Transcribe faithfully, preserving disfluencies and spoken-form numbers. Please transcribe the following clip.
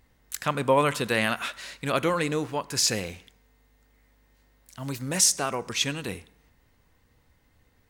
Can't be bothered today, and you know, I don't really know what to say. And we've missed that opportunity.